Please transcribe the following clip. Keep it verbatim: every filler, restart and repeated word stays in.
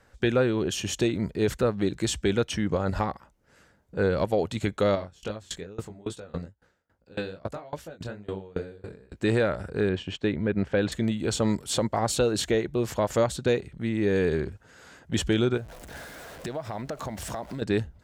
spiller jo et system efter, hvilke spillertyper han har, øh, og hvor de kan gøre størst skade for modstanderne. Øh, og der opfandt han jo øh, det her øh, system med den falske nier, som, som bare sad i skabet fra første dag, vi, øh, vi spillede det. Det var ham, der kom frem med det.